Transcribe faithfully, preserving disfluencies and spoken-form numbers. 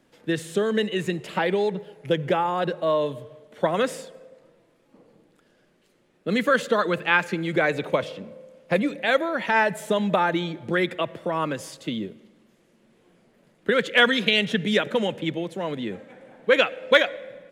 This sermon is entitled, The God of Promise. Let me first start with asking you guys a question. Have you ever had somebody break a promise to you? Pretty much every hand should be up. Come on, people, what's wrong with you? Wake up, wake up.